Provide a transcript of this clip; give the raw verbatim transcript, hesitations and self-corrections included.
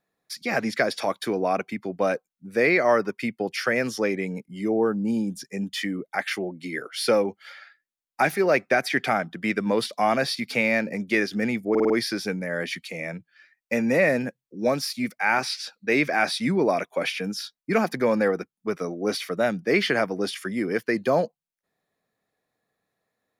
yeah, these guys talk to a lot of people, but they are the people translating your needs into actual gear. So I feel like that's your time to be the most honest you can and get as many voices in there as you can. And then once you've asked, they've asked you a lot of questions, you don't have to go in there with a, with a list for them. They should have a list for you. If they don't